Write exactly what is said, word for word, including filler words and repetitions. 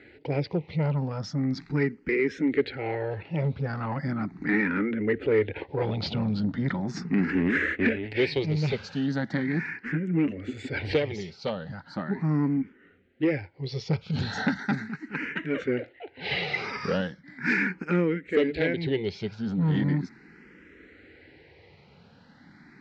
classical piano lessons, played bass and guitar and piano in a band, and we played Rolling Stones and Beatles. Mm-hmm. Mm-hmm. This was the sixties, I take it? No, it was the seventies. seventies, sorry. Yeah. Sorry. Um, yeah, it was the seventies. That's it. Right. Oh, okay. Sometime then, between the sixties and the mm-hmm. eighties.